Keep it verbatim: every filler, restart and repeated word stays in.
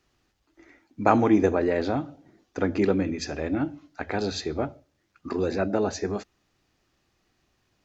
Va morir de vellesa, tranquil·lament i serena, a casa seva, rodejat de la seva família.